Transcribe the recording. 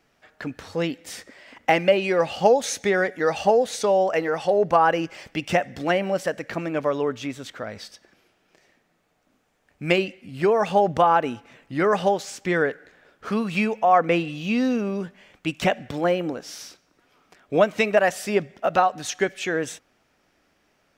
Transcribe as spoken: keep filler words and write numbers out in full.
complete. And may your whole spirit, your whole soul, and your whole body be kept blameless at the coming of our Lord Jesus Christ. May your whole body, your whole spirit, who you are, may you be kept blameless. One thing that I see about the scripture is